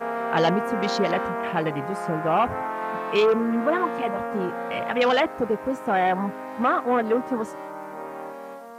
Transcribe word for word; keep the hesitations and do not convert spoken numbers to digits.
alla Mitsubishi Electric Hall di Düsseldorf. E volevamo chiederti, eh, abbiamo letto che questo è un, ma uno degli ultimi